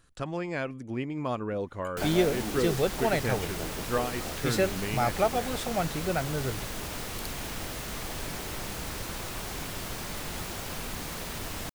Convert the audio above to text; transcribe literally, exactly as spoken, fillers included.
Tumbling out of the gleaming monorail car. 이게 저 멋거나 타고 있다. 이제 마플라바브 소만 지금 안 늦은.